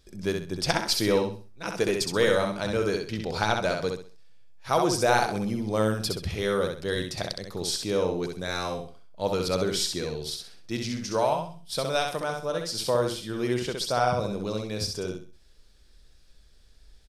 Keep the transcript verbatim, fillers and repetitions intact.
The the tax field, not that it's rare, I'm, I know that people have that, but how was that when you learned to pair a very technical skill with now all those other skills? Did you draw some of that from athletics as far as your leadership style and the willingness to